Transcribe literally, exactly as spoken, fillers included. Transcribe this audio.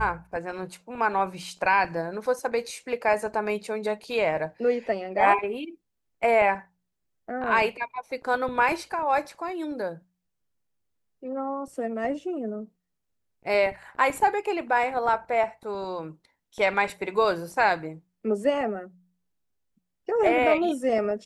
fazendo tipo uma nova estrada. Não vou saber te explicar exatamente onde é que era. No Itanhangá? Aí, é, Ah, aí tava ficando mais caótico ainda. nossa, eu imagino. É, aí sabe aquele bairro lá perto que é mais perigoso, sabe? Musema? Eu lembro da É, Musema.